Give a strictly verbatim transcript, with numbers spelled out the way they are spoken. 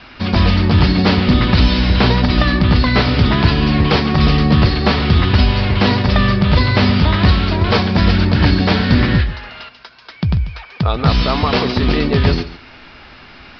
Она сама по себе невеста.